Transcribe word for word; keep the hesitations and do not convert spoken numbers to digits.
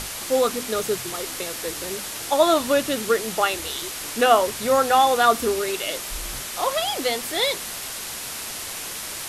full of Hypnosis Life fanfiction, all of which is written by me. No, you're not allowed to read it. Oh hey, Vincent!